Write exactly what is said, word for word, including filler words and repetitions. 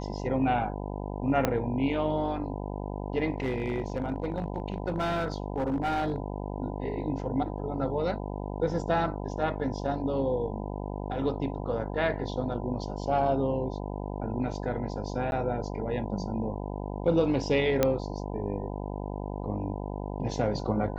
se hiciera una, una reunión, quieren que se mantenga un poquito más formal, eh, informal, perdón, la boda. Entonces estaba, estaba pensando algo típico de acá, que son algunos asados, algunas carnes asadas, que vayan pasando pues los meseros, este, con, ya sabes, con la